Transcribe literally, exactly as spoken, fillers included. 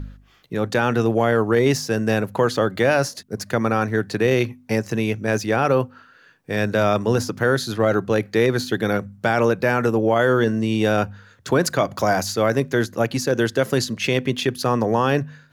you know, down to the wire race. And then, of course, our guest that's coming on here today, Anthony Mazziato, and uh, Melissa Paris' rider, Blake Davis, are going to battle it down to the wire in the uh, Twins Cup class. So I think there's, like you said, there's definitely some championships on the line.